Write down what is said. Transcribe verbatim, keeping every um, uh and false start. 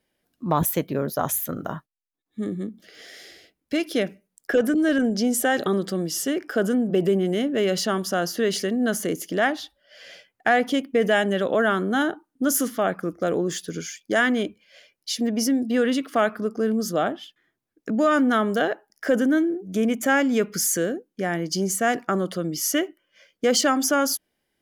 bahsediyoruz aslında. Hı hı. Peki, kadınların cinsel anatomisi kadın bedenini ve yaşamsal süreçlerini nasıl etkiler? Erkek bedenleri oranla nasıl farklılıklar oluşturur? Yani şimdi bizim biyolojik farklılıklarımız var. Bu anlamda kadının genital yapısı, yani cinsel anatomisi yaşamsal